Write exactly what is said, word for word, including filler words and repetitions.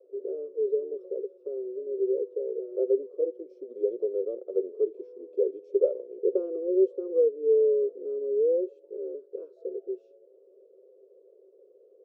در حوزه‌های مختلف فرهنگی مدیریت کردم. اولین کارتون چی بود؟ یعنی با مهران اولین کاری که شروع کردید چه برنامه‌ای بود؟ یه برنامه داشتم رادیو نمایش ده سال پیش.